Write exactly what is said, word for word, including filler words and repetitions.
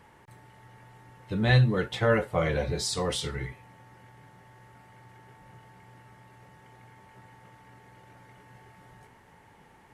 The men were terrified at his sorcery.